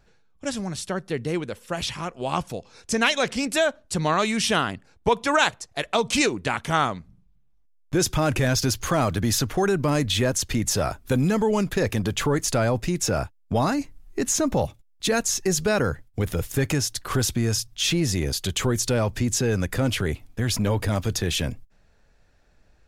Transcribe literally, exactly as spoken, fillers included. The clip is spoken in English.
Who doesn't want to start their day with a fresh, hot waffle? Tonight, La Quinta, tomorrow you shine. Book direct at L Q dot com. This podcast is proud to be supported by Jets Pizza, the number one pick in Detroit-style pizza. Why? It's simple. Jets is better. With the thickest, crispiest, cheesiest Detroit-style pizza in the country, there's no competition.